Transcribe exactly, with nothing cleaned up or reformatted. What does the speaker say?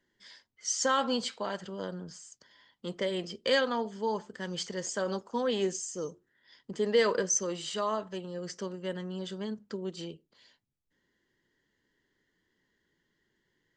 Só vinte e quatro anos, entende? Eu não vou ficar me estressando com isso, entendeu? Eu sou jovem, eu estou vivendo a minha juventude.